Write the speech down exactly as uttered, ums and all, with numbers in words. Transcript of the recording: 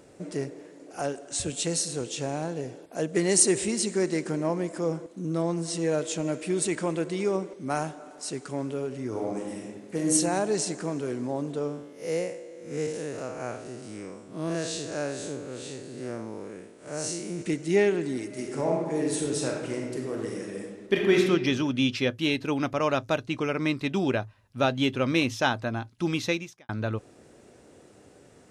al successo sociale, al benessere fisico ed economico, non si ragiona più secondo Dio, ma secondo gli uomini. Pensare secondo il mondo è impedirgli di compiere il suo sapiente volere. Per questo Gesù dice a Pietro una parola particolarmente dura: va dietro a me, Satana, tu mi sei di scandalo.